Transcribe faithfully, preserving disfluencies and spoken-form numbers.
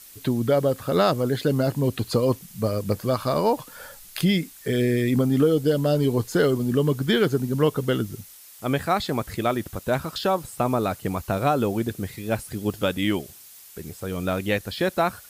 תעודה בהתחלה, אבל יש להם מעט מאוד תוצאות בטווח הארוך, כי אם אני לא יודע מה אני רוצה, או אם אני לא מגדיר את זה, אני גם לא אקבל את זה. המחאה שמתחילה להתפתח עכשיו, שמה לה כמטרה להוריד את מחירי הסחירות והדיור. בניסיון להרגיע את השטח,